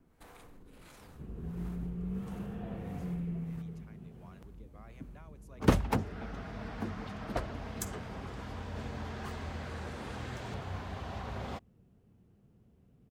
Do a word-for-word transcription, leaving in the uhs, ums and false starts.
Anytime they wanted would get by him. Now it's like